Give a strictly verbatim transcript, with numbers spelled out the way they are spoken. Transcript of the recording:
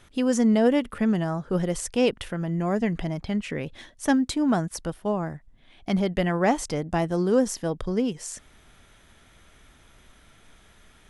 He was a noted criminal who had escaped from a northern penitentiary some two months before and had been arrested by the Louisville police.